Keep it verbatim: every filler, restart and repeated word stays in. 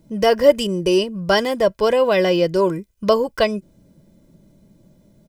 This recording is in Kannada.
ದಘದಿಂಡೆ ಬನದ ಪೊರವಳಯದೊಳ್ ಬಹುಕಂಠ